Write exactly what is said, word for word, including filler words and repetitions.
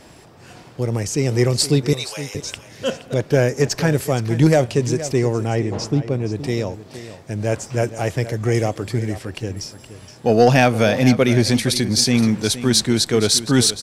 What am I saying? They don't sleep anyway. But uh, it's kind of fun. We do have kids that stay overnight and sleep under the tail, and that's that I think a great opportunity for kids. Well, we'll have uh, anybody who's interested in seeing the Spruce Goose go to spruce